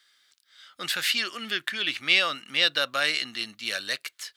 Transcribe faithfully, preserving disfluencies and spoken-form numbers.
und verfiel unwillkürlich mehr und mehr dabei in den Dialekt,